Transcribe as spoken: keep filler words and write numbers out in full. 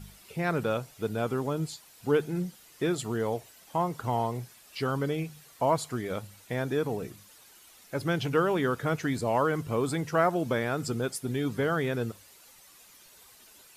Canada, the Netherlands, Britain, Israel, Hong Kong, Germany, Austria, and Italy. As mentioned earlier, countries are imposing travel bans amidst the new variant in